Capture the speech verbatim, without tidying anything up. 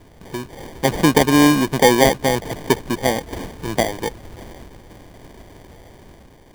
S C W, you can go right down to fifty hertz in bandwidth.